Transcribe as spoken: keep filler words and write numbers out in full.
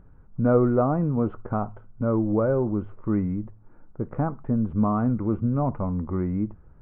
No line was cut, no whale was freed, the captain's mind was not on greed.